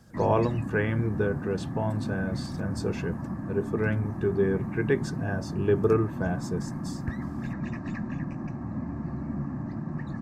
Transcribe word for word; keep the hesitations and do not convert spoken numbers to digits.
Column framed that response as censorship, referring to their critics as liberal fascists.